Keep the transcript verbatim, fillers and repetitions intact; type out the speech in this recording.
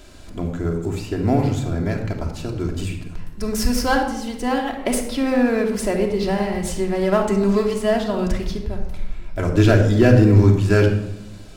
Donc euh, officiellement, je serai maître qu'à partir de dix-huit heures. Donc ce soir, dix-huit heures, est-ce que vous savez déjà s'il va y avoir des nouveaux visages dans votre équipe ? Alors déjà, il y a des nouveaux visages